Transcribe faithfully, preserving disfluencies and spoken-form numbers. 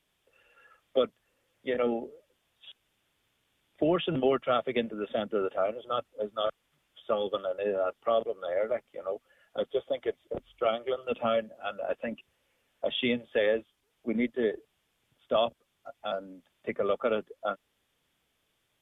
But, you know, forcing more traffic into the centre of the town is not is not solving any of that problem there. Like, you know, I just think it's it's strangling the town, and I think, as Shane says, we need to stop and take a look at it and